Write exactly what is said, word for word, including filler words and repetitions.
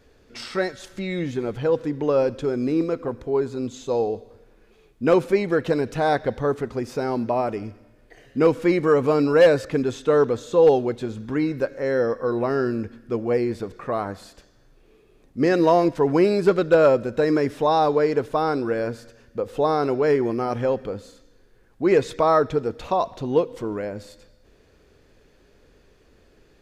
transfusion of healthy blood to anemic or poisoned soul. No fever can attack a perfectly sound body. No fever of unrest can disturb a soul which has breathed the air or learned the ways of Christ. Men long for wings of a dove that they may fly away to find rest, but flying away will not help us. We aspire to the top to look for rest.